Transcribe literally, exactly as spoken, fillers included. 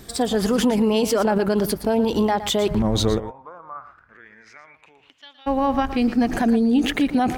Szczerze, z różnych miejsc ona wygląda zupełnie inaczej. Mauzoleum. Ruiny zamku. Piękne kamieniczki na